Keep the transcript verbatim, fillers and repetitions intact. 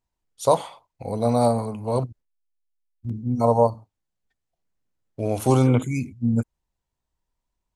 صح ولا انا بغض على بعض؟ ومفروض ان في